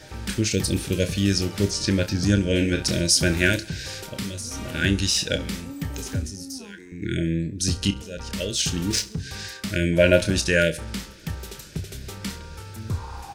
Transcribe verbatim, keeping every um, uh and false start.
Tiersturz und Fotografie so kurz thematisieren wollen mit äh, Sven Herd, ob was eigentlich ähm, das Ganze sozusagen ähm, sich gegenseitig ausschließt, ähm, weil natürlich der